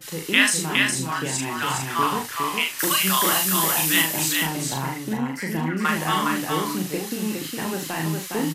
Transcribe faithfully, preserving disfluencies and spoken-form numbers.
Für Insgesamt und nicht erstmal einen erscheinen Daten zusammen mit einem großen Blicken, ich glaube, es war ein